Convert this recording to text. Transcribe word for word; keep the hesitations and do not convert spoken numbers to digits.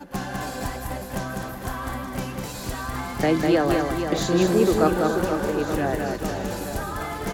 Доела. Я же не буду как-то играть.